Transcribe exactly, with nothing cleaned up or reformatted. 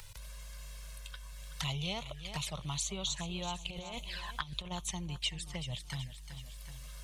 Tailer eta formazio saioak ere antolatzen dituzte bertan.